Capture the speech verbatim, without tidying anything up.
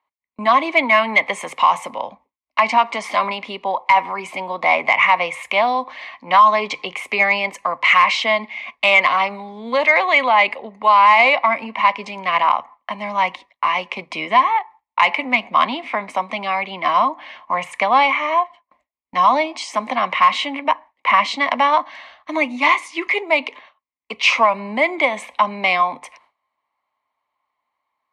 Not even knowing that this is possible. I talk to so many people every single day that have a skill, knowledge, experience, or passion, and I'm literally like, why aren't you packaging that up? And they're like, I could do that? I could make money from something I already know, or a skill I have, knowledge, something I'm passionate about, passionate about. I'm like, yes, you could make a tremendous amount